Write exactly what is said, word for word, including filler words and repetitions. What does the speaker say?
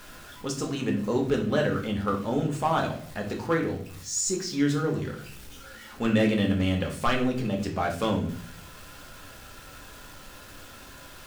was to leave an open letter in her own file at the cradle six years earlier, when Megan and Amanda finally connected by phone.